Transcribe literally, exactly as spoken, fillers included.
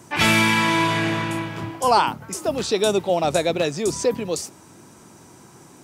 Olá, estamos chegando com o Navega Brasil, sempre mostrando...